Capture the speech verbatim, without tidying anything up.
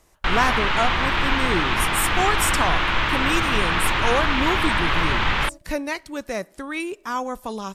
Lather up with the news, sports talk, comedians, or movie reviews. Connect with that three-hour falafel